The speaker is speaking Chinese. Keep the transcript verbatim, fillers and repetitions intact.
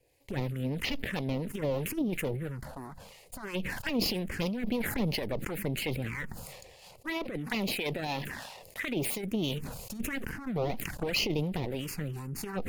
表明它可能有另一种用途，作为二型糖尿病患者的部分治疗。墨尔本大学的克里斯蒂·迪加科摩博士领导了一项研究，